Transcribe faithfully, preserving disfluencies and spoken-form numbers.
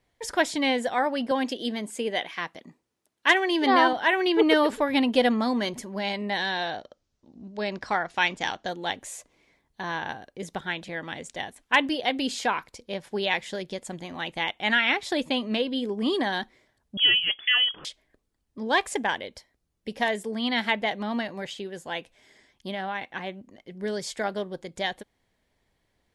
First question is, are we going to even see that happen? I don't even yeah. know. I don't even know if we're going to get a moment when uh, when Kara finds out that Lex uh, is behind Jeremiah's death. I'd be I'd be shocked if we actually get something like that. And I actually think maybe Lena Lex about it, because Lena had that moment where she was like, you know, I, I really struggled with the death.